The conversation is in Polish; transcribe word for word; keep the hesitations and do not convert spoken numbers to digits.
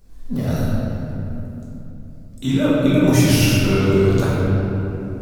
Nie. Ile, ile musisz... Yy, tak...